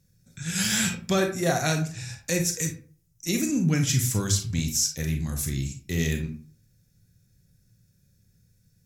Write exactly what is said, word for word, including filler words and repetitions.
But yeah, um, it's it, even when she first meets Eddie Murphy in